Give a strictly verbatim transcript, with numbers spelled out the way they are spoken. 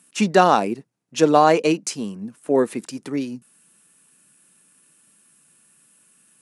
She died July eighteenth, four fifty-three.